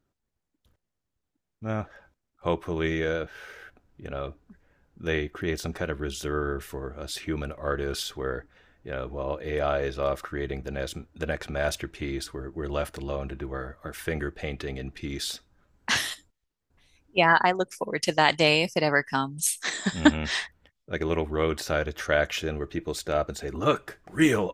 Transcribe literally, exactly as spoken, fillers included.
Well, hopefully, uh, you know, they create some kind of reserve for us human artists where, you know, while A I is off creating the next the next masterpiece, we're we're left alone to do our, our finger painting in peace. Yeah, I look forward to that day if it ever comes. Hmm. Like a little roadside attraction where people stop and say, "Look, real